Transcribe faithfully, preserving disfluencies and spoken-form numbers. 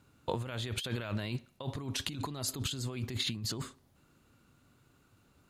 W razie przegranej, oprócz kilkunastu przyzwoitych sińców?